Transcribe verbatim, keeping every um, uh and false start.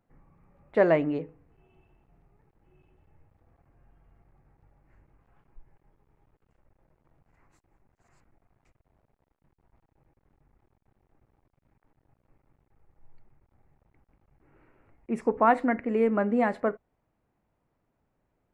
चलाएंगे। इसको पाँच मिनट के लिए मंदी आंच पर